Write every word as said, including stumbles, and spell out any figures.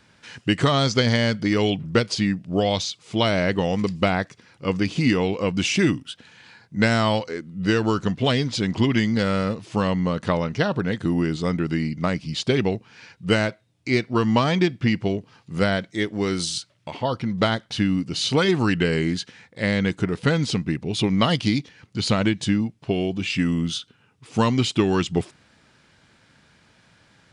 because they had the old Betsy Ross flag on the back of the heel of the shoes. Now, there were complaints, including uh, from uh, Colin Kaepernick, who is under the Nike stable, that it reminded people that it was harken back to the slavery days, and it could offend some people. So Nike decided to pull the shoes from the stores before